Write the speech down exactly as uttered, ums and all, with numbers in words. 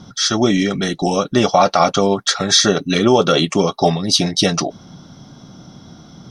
是位于美国内华达州城市雷诺的一座拱门型建筑。